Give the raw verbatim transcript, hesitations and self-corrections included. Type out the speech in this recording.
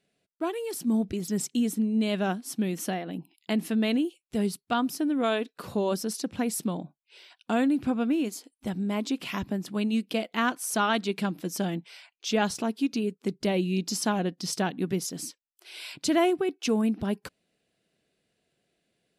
Running a small business is never smooth sailing, and for many, those bumps in the road cause us to play small. Only problem is, the magic happens when you get outside your comfort zone, just like you did the day you decided to start your business. Today, we're joined by